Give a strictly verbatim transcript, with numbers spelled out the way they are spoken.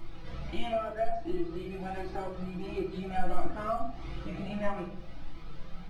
Email address is d b windows self d b at gmail dot com. You can email me